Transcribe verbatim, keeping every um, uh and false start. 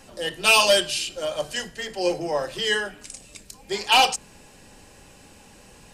acknowledge uh, a few people who are here. The out